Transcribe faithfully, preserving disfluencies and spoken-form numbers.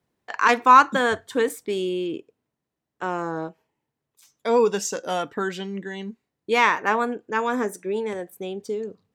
I bought the Twisby. Uh, oh, the uh, Persian green. Yeah, that one. That one has green in its name too.